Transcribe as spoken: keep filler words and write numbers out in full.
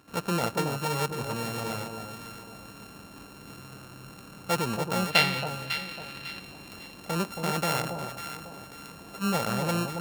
แล้วคุณหมอก็บอกให้เราทำงานอะไรเราถึงก็ต้องฟังฟังลูกค้าด่าคุณหมอมัน